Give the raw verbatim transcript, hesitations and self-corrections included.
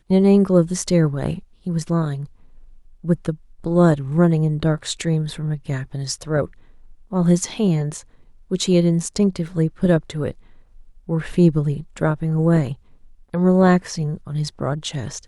In an angle of the stairway, he was lying, with the blood running in dark streams from a gap in his throat, while his hands, which he had instinctively put up to it, were feebly dropping away and relaxing on his broad chest.